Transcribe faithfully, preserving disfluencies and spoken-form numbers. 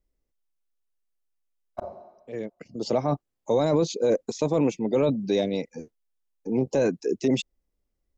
إيه، بصراحة هو أنا بص، آه، السفر مش مجرد يعني إن أنت ت- تمشي